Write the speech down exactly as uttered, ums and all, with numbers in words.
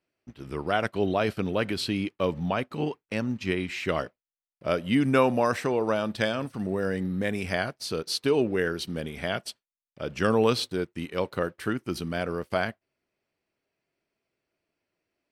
The Radical Life and Legacy of Michael M J Sharp. Uh, you know Marshall around town from wearing many hats, uh, still wears many hats. A journalist at the Elkhart Truth, as a matter of fact.